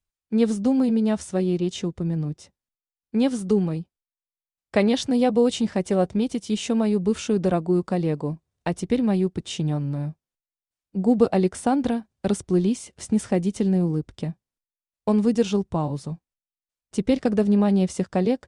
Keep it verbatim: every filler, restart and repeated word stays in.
Не вздумай меня в своей речи упомянуть. Не вздумай. Конечно, я бы очень хотел отметить еще мою бывшую дорогую коллегу, а теперь мою подчиненную. Губы Александра расплылись в снисходительной улыбке. Он выдержал паузу. Теперь, когда внимание всех коллег